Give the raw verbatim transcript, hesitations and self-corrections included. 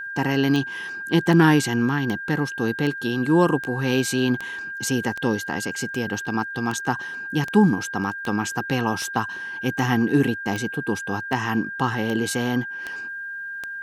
tyttärelleni, että naisen maine perustui pelkkiin juorupuheisiin siitä toistaiseksi tiedostamattomasta ja tunnustamattomasta pelosta, että hän yrittäisi tutustua tähän paheelliseen,